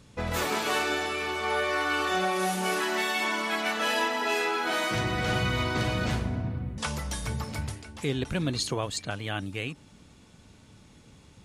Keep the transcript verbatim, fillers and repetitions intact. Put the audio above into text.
Il-Prim Ministru Awstraljan jgħid